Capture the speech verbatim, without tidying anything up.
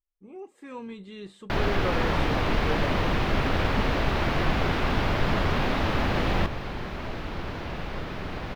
Nenhum filme de super-herói.